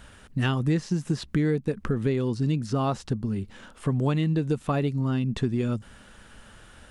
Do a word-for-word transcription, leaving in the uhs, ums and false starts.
Now this is the spirit that prevails inexhaustibly from one end of the fighting line to the other.